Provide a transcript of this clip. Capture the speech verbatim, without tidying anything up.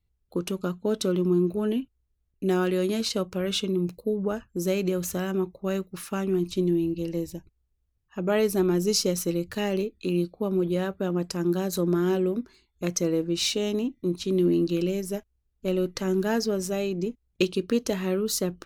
kutoka kote ulimwenguni na walionyesha operesheni mkubwa zaidi ya usalama kuwahi kufanywa nchini Uingereza. Habari za mazishi ya serikali ilikuwa mojawapo ya matangazo maalum ya televisheni nchini Uingereza yaliyotangazwa zaidi, ikipita harusi ya